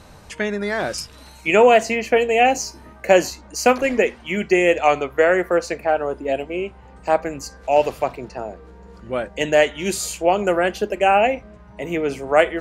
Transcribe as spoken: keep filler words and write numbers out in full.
pain in the ass. You know why it's a huge pain in the ass? Because something that you did on the very first encounter with the enemy happens all the fucking time. What? In that you swung the wrench at the guy, and he was right